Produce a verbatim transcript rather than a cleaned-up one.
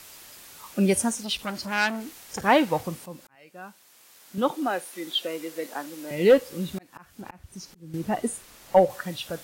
Und jetzt hast du dich spontan drei Wochen vom Eiger nochmal für ein Trail-Event angemeldet. Und ich meine, achtundachtzig Kilometer ist auch kein Spaziergang.